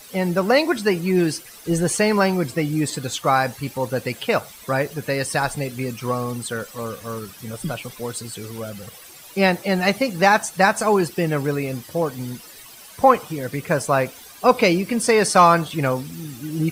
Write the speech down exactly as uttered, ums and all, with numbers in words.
And the language they use is the same language they use to describe people that they kill, right? That they assassinate via drones or, or, or you know, special forces or whoever. And and I think that's that's always been a really important point here because, like, okay, you can say Assange, you know,